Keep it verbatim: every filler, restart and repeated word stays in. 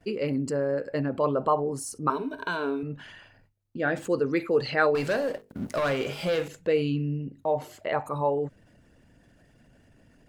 and uh, and a bottle of bubbles, Mum. Um, you know, for the record, however, I have been off alcohol